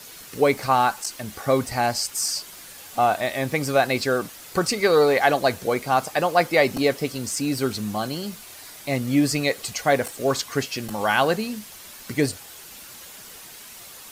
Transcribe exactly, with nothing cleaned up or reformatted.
boycotts and protests uh, and, and things of that nature. Particularly, I don't like boycotts. I don't like the idea of taking Caesar's money and using it to try to force Christian morality, because